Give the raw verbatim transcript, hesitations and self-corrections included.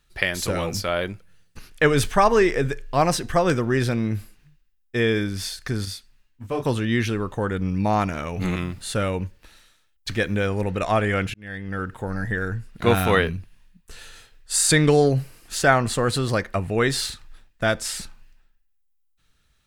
pan so, to one side. It was probably, honestly, probably the reason is because vocals are usually recorded in mono. Mm-hmm. So to get into a little bit of audio engineering nerd corner here. Go um, for it. Single sound sources like a voice, that's